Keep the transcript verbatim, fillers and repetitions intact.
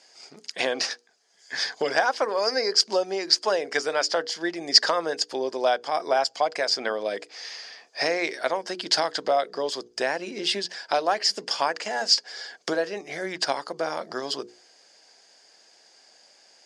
And what happened, well, let me, expl- let me explain, because then I started reading these comments below the last podcast, and they were like, hey, I don't think you talked about girls with daddy issues. I liked the podcast, but I didn't hear you talk about girls with